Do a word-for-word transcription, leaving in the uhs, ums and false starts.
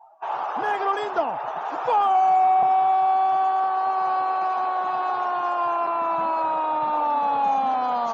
Negro lindo. ¡Gol!